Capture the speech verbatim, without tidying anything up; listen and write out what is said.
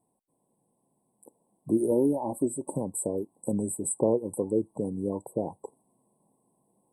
The area offers a campsite and is the start of the Lake Danielle Track.